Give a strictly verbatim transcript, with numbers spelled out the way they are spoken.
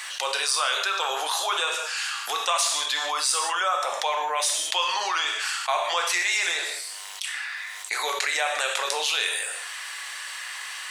Подрезают этого, выходят, вытаскивают его из-за руля, там пару раз лупанули, обматерили. И вот приятное продолжение.